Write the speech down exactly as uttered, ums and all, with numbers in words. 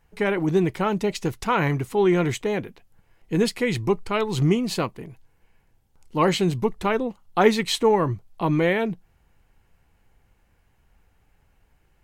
Look at it within the context of time to fully understand it. In this case, book titles mean something. Larson's book title, Isaac Storm, A Man